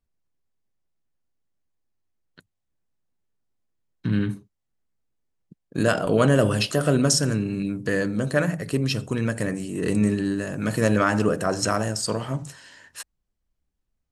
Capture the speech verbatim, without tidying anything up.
مم. لا، وانا لو هشتغل مثلا بمكنه اكيد مش هتكون المكنه دي، لان المكنه اللي معايا دلوقتي عزيزه عليا الصراحه.